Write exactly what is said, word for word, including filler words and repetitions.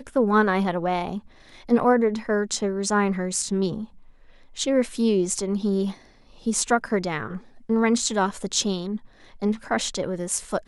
took the one I had away and ordered her to resign hers to me. She refused, and he, he struck her down and wrenched it off the chain and crushed it with his foot.